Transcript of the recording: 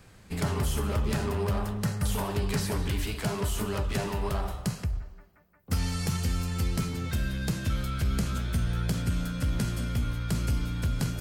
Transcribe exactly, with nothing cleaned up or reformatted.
Sulla pianura, suoni che si amplificano sulla pianura.